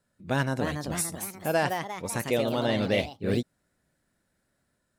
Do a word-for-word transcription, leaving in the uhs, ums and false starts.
バーなどは行きます。ただ、お酒を飲まないので、より